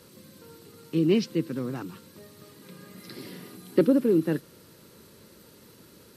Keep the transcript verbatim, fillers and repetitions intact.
en este programa. ¿Te puedo preguntar